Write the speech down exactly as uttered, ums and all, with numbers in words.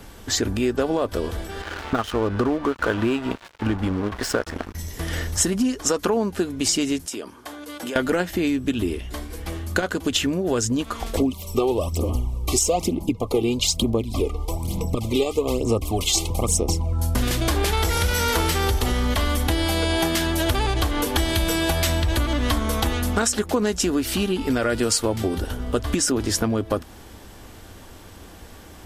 Сергея Довлатова, нашего друга, коллеги, любимого писателя. Среди затронутых в беседе тем – география юбилея, как и почему возник культ Довлатова, писатель и поколенческий барьер, подглядывая за творческий процесс. Нас легко найти в эфире и на Радио Свобода. Подписывайтесь на мой подкаст.